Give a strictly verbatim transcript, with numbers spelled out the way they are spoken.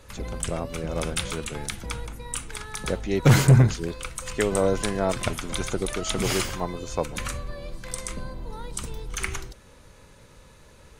Gdzie tam prawo, ja razem grzyby. Ja piję piwo, wszystkie uzależnienia dwudziestego pierwszego wieku mamy ze sobą.